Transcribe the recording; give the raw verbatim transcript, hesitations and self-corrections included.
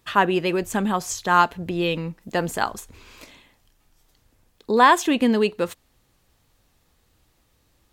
hobby, they would somehow stop being themselves. Last week and the week before,